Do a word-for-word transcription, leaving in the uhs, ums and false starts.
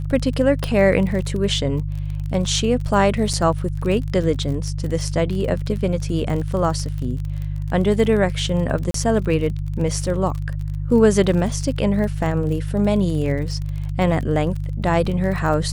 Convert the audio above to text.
particular care in her tuition, and she applied herself with great diligence to the study of divinity and philosophy, under the direction of the celebrated Mister Locke, who was a domestic in her family for many years, and at length died in her house